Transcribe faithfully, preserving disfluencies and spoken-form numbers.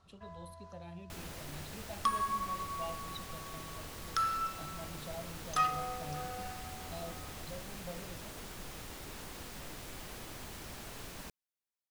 बच्चों को दोस्त की तरह ही ट्रीट करना चाहिए ताकि वो अपनी हर एक बात उनसे कर पाएँ, अपना विचार उनके आगे रख पाएँ और जब वो बड़े